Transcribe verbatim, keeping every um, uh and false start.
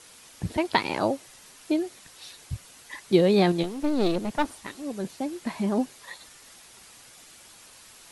Sáng tạo chứ, dựa vào những cái gì đã có sẵn rồi mình sáng tạo.